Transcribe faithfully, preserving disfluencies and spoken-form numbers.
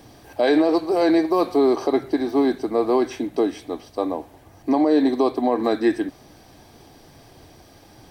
А иногда анекдот характеризует иногда очень точно обстановку. Но мои анекдоты можно детям.